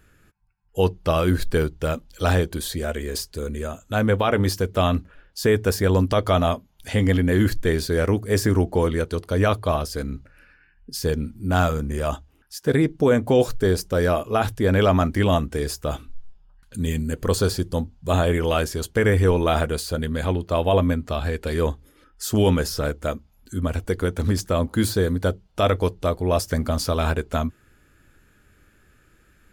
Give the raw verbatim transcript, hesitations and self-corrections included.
ottaa yhteyttä lähetysjärjestöön. Ja näin me varmistetaan se, että siellä on takana hengellinen yhteisö ja esirukoilijat, jotka jakaa sen, sen näyn. Ja sitten riippuen kohteesta ja lähtien elämäntilanteesta, niin ne prosessit on vähän erilaisia. Jos perhe on lähdössä, niin me halutaan valmentaa heitä jo Suomessa, että ymmärrättekö, että mistä on kyse ja mitä tarkoittaa, kun lasten kanssa lähdetään.